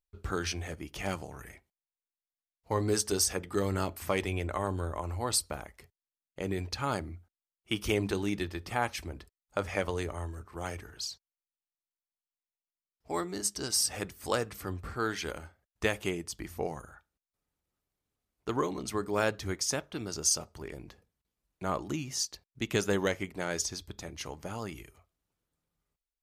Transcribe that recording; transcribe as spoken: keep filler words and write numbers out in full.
the Persian heavy cavalry. Hormisdas had grown up fighting in armor on horseback, and in time he came to lead a detachment of heavily armored riders. Hormisdas had fled from Persia decades before. The Romans were glad to accept him as a suppliant, not least because they recognized his potential value.